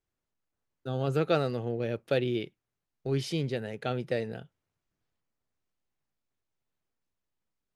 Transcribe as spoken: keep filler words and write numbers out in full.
生魚の方がやっぱり美味しいんじゃないかみたいな。